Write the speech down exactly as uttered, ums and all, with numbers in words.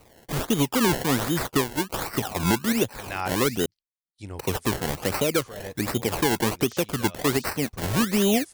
Ainsi vos connaissances historiques sur un mobile à l'aide projetées sur la façade. Il se poursuit avec un spectacle de projection vidéo